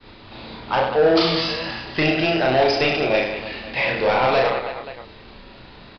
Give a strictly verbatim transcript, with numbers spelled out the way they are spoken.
I'm always thinking, I'm always thinking like, damn, do I have like a